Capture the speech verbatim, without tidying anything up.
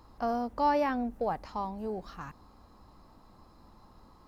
เออก็ยังปวดท้องอยู่ค่ะ